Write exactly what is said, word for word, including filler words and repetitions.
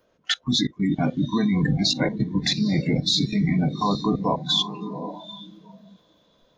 quizzically at the grinning, bespectacled teenager sitting in a cardboard box.